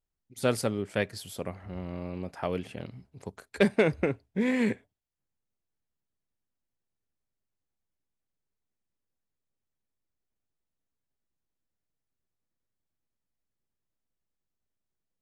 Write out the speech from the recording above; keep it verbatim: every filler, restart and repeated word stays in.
مسلسل فاكس بصراحة، آه، ما تحاولش يعني فكك.